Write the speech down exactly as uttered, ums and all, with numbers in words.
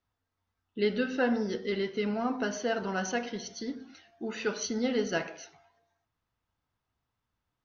Les deux familles et les témoins passèrent dans la sacristie, où furent signés les actes.